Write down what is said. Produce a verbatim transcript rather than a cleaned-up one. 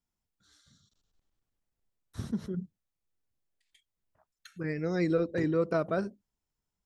Bueno, ahí lo, ahí lo tapas.